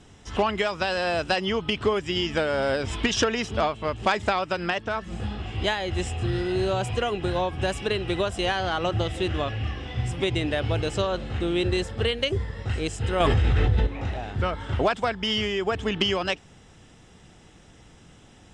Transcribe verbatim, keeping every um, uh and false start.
Stronger than, than you because he's a specialist of uh, five thousand meters? Yeah, it is uh, strong of the sprint because he has a lot of speed work, speed in the body. So to win the sprinting, he's strong. Yeah. So what will be what will be your next?